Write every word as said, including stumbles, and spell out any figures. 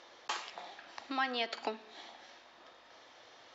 монетку